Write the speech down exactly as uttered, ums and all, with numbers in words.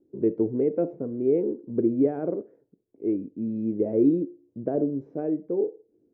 de tus metas también brillar eh, y de ahí dar un salto